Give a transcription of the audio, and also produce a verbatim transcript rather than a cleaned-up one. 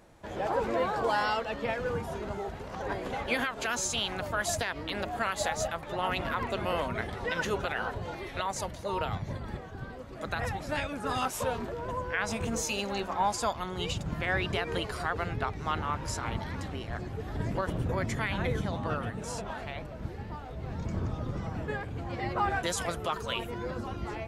That's a big cloud. I can't really see the whole thing. You have just seen the first step in the process of blowing up the moon and Jupiter and also Pluto. But that's that was awesome. As you can see, we've also unleashed very deadly carbon monoxide into the air. We're we're trying to kill birds. Okay. This was Buckley.